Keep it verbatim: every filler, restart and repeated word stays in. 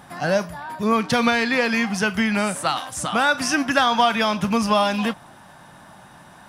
Hələ bunu köməkli eləyib bizə bir növ. Sağ ol, sağ ol. Mənə bizim bir dənə varyantımız var indi.